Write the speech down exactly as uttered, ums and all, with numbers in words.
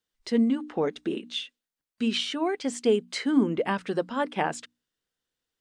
to Newport Beach. Be sure to stay tuned after the podcast